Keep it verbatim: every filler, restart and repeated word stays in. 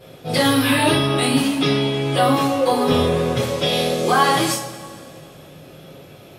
Don't hurt me no more. What is